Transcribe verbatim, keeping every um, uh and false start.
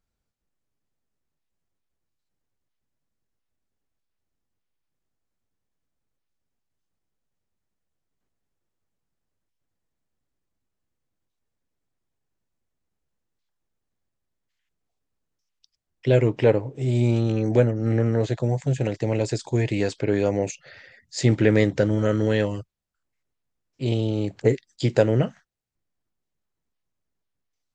Claro, claro. Y bueno, no, no sé cómo funciona el tema de las escuderías, pero digamos, si implementan una nueva y te quitan una.